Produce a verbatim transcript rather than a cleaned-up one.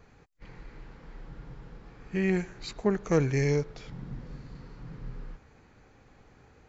и сколько лет